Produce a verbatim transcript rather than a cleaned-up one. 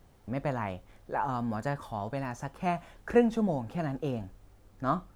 ไม่เป็นไรหมอจะขอเวลาสักแค่ครึ่งชั่วโมงแค่นั้นเองเนาะ